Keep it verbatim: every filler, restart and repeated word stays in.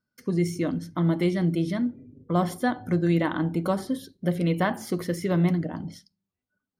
exposicions al mateix antigen, l'hoste produirà anticossos d'afinitats successivament grans.